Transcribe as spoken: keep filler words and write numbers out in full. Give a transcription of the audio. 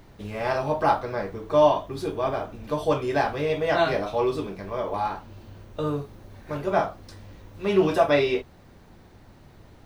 อย่างเงี้ยแล้วพอปรับกันใหม่ปุ๊บก็รู้สึกว่าแบบก็คนนี้แหละไม่ไม่อยากเปลี่ยนแล้วเขารู้สึกเหมือนกันว่าแบบว่าเออมันก็แบบไม่รู้จะไป